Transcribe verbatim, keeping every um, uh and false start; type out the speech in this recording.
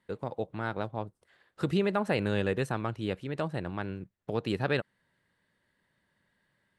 เยอะกว่าอกมากแล้วพอคือพี่ไม่ต้องใส่เนยเลยด้วยซ้ำบางทีอะพี่ไม่ต้องใส่น้ำมันปกติถ้าเป็น